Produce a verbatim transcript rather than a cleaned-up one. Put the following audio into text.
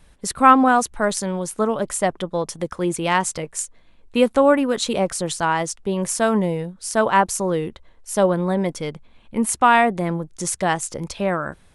as Cromwell's person was little acceptable to the ecclesiastics, the authority which he exercised being so new, so absolute, so unlimited, inspired them with disgust and terror.